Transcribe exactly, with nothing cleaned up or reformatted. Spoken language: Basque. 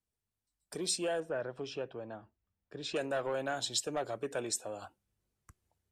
Krisia ez da errefuxiatuena, krisian dagoena sistema kapitalista da.